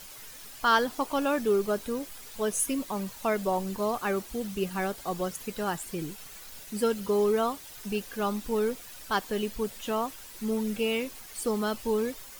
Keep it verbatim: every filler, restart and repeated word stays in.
পালসকলৰ দুৰ্গটো পশ্চিম অংশৰ বংগ আৰু পূব বিহাৰত অৱস্থিত আছিল, য'ত গৌড়, বিক্ৰমপুৰ, পাটলিপুত্ৰ, মুংগেৰ, ছোমাপুৰ